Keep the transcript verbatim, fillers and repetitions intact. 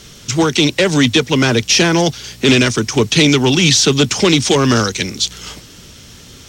is working every diplomatic channel in an effort to obtain the release of the twenty-four Americans.